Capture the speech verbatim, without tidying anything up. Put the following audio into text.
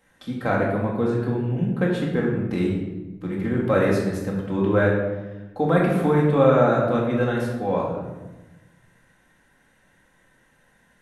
Que, cara, que é uma coisa que eu nunca te perguntei, por incrível que pareça, nesse tempo todo, é como é que foi tua, tua vida na escola?